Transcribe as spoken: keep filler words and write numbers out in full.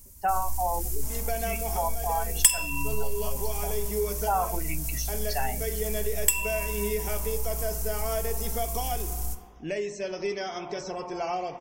حبيبنا محمد صلى الله عليه وسلم الذي بين لأتباعه حقيقة السعادة فقال: ليس الغنى عن كثرة العرب